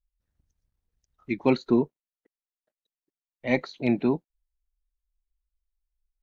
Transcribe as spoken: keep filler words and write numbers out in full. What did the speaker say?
equals to x into